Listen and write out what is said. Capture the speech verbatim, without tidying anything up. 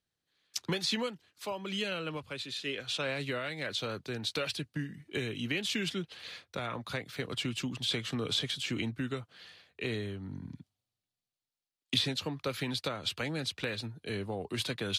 Men Simon, for mig lige at lade mig præcisere, så er Hjørring altså den største by øh, i Vendsyssel. Der er omkring femogtyve tusind seks hundrede og seksogtyve indbyggere. Øh, I centrum, der findes der Springvandspladsen, øh, hvor Østergade